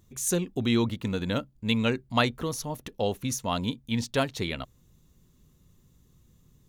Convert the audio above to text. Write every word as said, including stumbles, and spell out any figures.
Excel ഉപയോഗിക്കുന്നതിന് നിങ്ങൾ Microsoft office വാങ്ങി ഇൻസ്റ്റാൾ ചെയ്യണം.